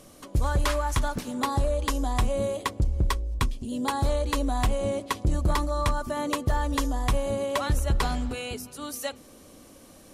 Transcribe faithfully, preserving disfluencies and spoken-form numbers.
Boy, you are stuck in my head, in my head. In my head, in my head. You can go up anytime in my head. One second, base, two seconds.